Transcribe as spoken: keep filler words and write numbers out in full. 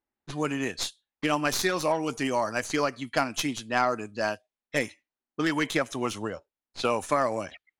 is what it is. You know, my sales are what they are. And I feel like you've kind of changed the narrative that, hey, let me wake you up to what's real. So far away.